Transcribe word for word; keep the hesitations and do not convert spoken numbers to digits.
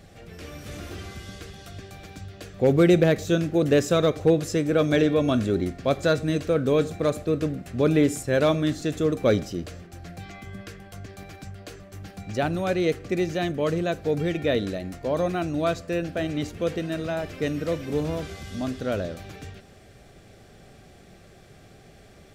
Covid vaccine को देशर खूब शीघ्र मिलिबो मंजूरी पचास निहित डोज प्रस्तुत बोली सेरम इंस्टीट्यूट कहिछि। जनवरी एकतीस जाए बढ़िला कोविड गाइडलाइन कोरोना नुआ स्ट्रेन पर निष्पत्ति नेला केंद्र गृह मंत्रालय।